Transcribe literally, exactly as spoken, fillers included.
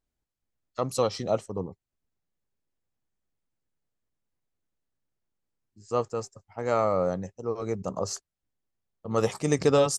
خمسة وعشرين ألف دولار. بالظبط يا اسطى، حاجة يعني حلوة جدا أصلا. طب ما تحكي لي كده يا اسطى،